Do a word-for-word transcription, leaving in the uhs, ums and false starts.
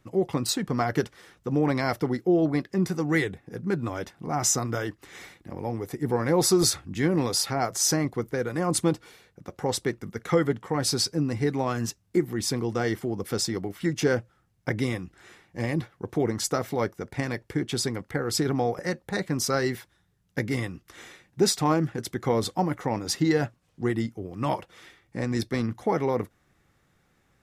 an Auckland supermarket the morning after we all went into the red at midnight last Sunday. Now, along with everyone else's, journalists' hearts sank with that announcement at the prospect of the COVID crisis in the headlines every single day for the foreseeable future again. And reporting stuff like the panic purchasing of paracetamol at Pak'nSave again. This time it's because Omicron is here, ready or not. And there's been quite a lot of